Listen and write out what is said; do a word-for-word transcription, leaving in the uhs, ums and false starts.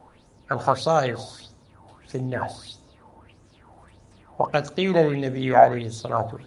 الخصائص في الناس. وقد قيل للنبي عليه الصلاة والسلام